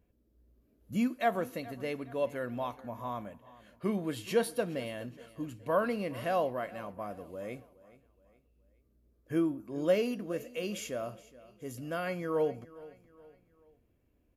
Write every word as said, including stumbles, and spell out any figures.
Do you ever think that they would go up there and mock Muhammad, who was just a man, who's burning in hell right now, by the way, who laid with Aisha, his nine-year-old